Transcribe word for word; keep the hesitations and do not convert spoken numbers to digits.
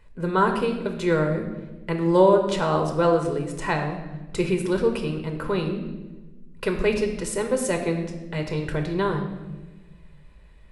The Marquis of Douro and Lord Charles Wellesley's Tale to His Little King and Queen, completed December second, eighteen twenty-nine.